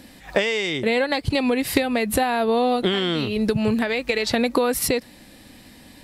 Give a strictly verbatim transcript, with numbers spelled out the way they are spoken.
eh rero nakinye muri filme zabo kandi ndi umuntu abegereje ne gose